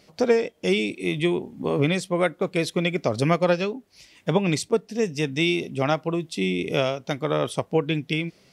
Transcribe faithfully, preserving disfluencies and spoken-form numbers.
ଥରେ ଏଇ ଯେଉଁ ଭିନେଶ ଫୋଗାଟଙ୍କ କେସ୍କୁ ନେଇକି ତର୍ଜମା କରାଯାଉ ଏବଂ ନିଷ୍ପତ୍ତିରେ ଯଦି ଜଣାପଡ଼ୁଛି ତାଙ୍କର ସପୋର୍ଟିଂ ଟିମ୍